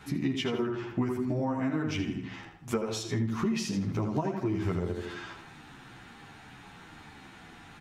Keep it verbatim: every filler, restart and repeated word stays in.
each other with more energy, thus increasing the likelihood